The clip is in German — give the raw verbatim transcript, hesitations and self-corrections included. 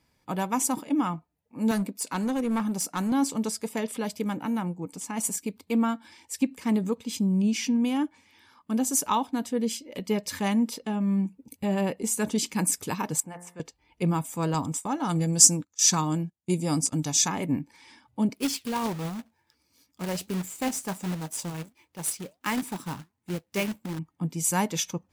oder was auch immer. Und dann gibt's andere, die machen das anders und das gefällt vielleicht jemand anderem gut. Das heißt, es gibt immer, es gibt keine wirklichen Nischen mehr. Und das ist auch natürlich der Trend, ähm, äh, ist natürlich ganz klar, das Netz wird immer voller und voller und wir müssen schauen, wie wir uns unterscheiden. Und ich glaube, oder ich bin fest davon überzeugt, dass je einfacher wir denken und die Seite strukturieren,